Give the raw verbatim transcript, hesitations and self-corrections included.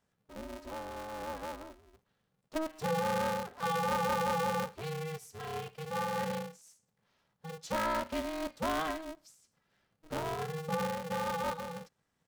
The town of his making eyes, and tracking it twice, gonna find out